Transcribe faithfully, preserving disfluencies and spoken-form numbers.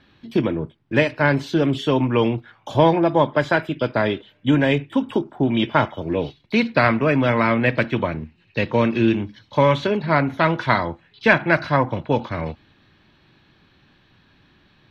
ที่มนุษย์และการเสื่อมโทรมลงของระบอบประชาธิปไตยอยู่ในทุกๆภูมิภาคของโลกติดตามด้วยเมืองลาวในปัจจุบันแต่ก่อนอื่นขอเชิญทานฟังข่าวจากนักข่าวของพวกเขา